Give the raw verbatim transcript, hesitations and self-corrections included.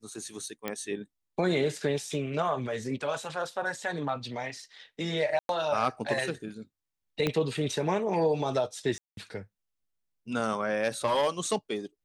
Não sei se você conhece ele. Conheço, conheço sim. Não, mas então essa festa parece ser animada demais. E ela Ah, com toda é, certeza. tem todo fim de semana ou uma data específica? Não, é só no São Pedro.